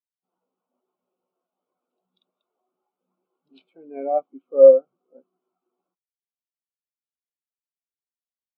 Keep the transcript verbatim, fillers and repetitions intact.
Turn that off before.